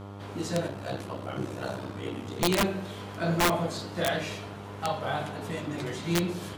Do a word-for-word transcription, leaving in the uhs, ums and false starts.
لسنة ألف وأربعمائة وثلاثة وأربعين هجرية الموافق ستة عشر أربعة ألفين واثنين وعشرين